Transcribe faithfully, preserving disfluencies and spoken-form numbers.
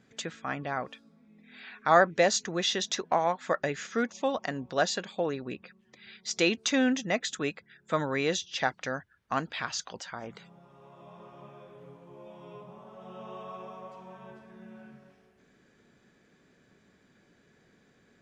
to find out. Our best wishes to all for a fruitful and blessed Holy Week. Stay tuned next week for Maria's chapter on Paschaltide.